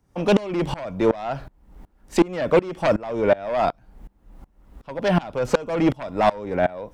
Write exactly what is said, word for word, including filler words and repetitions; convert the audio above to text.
มันก็โดนรีพอร์ตดีวะซีเนียร์ก็รีพอร์ตเราอยู่แล้วอ่ะเขาก็ไปหาเพอร์เซอร์ก็รีพอร์ตเราอยู่แล้ว